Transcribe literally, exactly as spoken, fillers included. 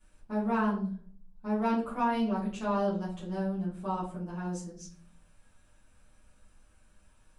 I ran. I ran crying like a child left alone and far from the houses.